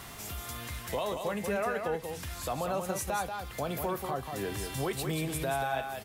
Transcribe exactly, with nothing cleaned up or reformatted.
Well, according to that article, someone else has stacked twenty-four cartridges, which means that